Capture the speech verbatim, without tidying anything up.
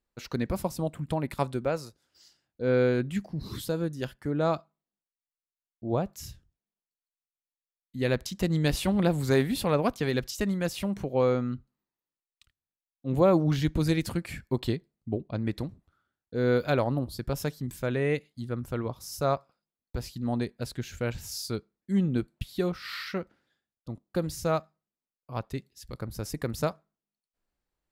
Je connais pas forcément tout le temps les crafts de base. Euh, du coup, ça veut dire que là... What? Il y a la petite animation. Là, vous avez vu sur la droite, il y avait la petite animation pour... Euh... On voit où j'ai posé les trucs. Ok, bon, admettons. Euh, alors non, c'est pas ça qu'il me fallait. Il va me falloir ça. Parce qu'il demandait à ce que je fasse une pioche. Donc comme ça. Raté, c'est pas comme ça, c'est comme ça.